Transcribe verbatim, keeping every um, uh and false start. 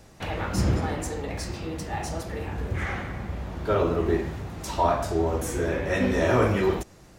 came up with some plans and executed today, so I was pretty happy with that. Got a little bit tight towards the end there when you looked